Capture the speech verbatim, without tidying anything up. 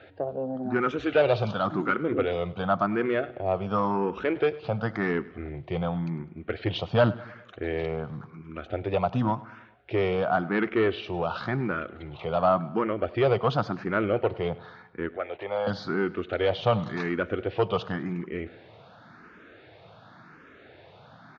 Yo no sé si te habrás enterado tú, Carmen, pero en plena pandemia ha habido gente, gente que tiene un perfil social eh, bastante llamativo, que al ver que su agenda quedaba, bueno, vacía de cosas al final, ¿no? Porque eh, cuando tienes, eh, tus tareas son eh, ir a hacerte fotos que... Eh,